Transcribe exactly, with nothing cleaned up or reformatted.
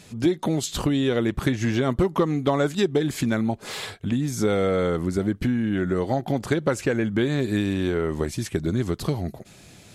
déconstruire les préjugés, un peu comme dans La vie est belle finalement. Lise, euh, vous avez pu le rencontrer, Pascal Elbé, et euh, voici ce qu'a donné votre rencontre.